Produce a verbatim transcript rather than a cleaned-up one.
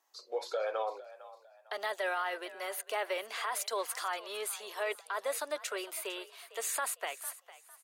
What's going on? Another eyewitness, Kevin, has told Sky News he heard others on the train say the suspects